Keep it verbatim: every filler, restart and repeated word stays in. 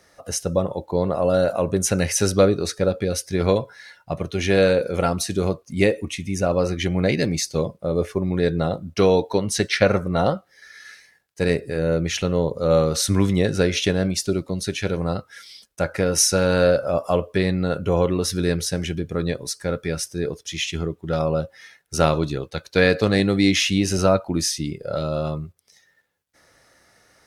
Esteban Ocon, ale Alpine se nechce zbavit Oscara Piastriho, a protože v rámci dohod je určitý závazek, že mu nejde místo ve Formuli jedna do konce června, tedy myšleno smluvně zajištěné místo do konce června, tak se Alpine dohodl s Williamsem, že by pro ně Oscar Piastri od příštího roku dále závodil. Tak to je to nejnovější ze zákulisí